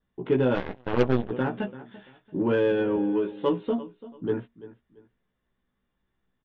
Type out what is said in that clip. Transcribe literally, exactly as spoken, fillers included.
وكده التوابل بتاعتك و- والصلصه من